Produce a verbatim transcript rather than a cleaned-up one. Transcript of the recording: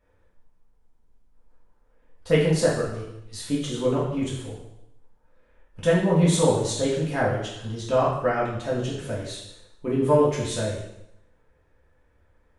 Taken separately, his features were not beautiful, but anyone who saw his stately carriage and his dark-browed, intelligent face would involuntarily say,